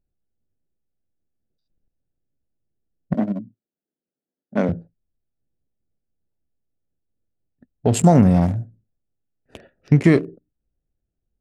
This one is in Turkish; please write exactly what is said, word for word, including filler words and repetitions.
Hı hı. Evet. Osmanlı yani. Çünkü